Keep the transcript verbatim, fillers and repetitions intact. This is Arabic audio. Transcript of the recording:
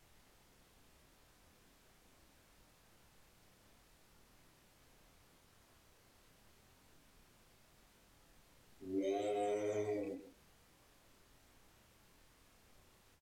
واو.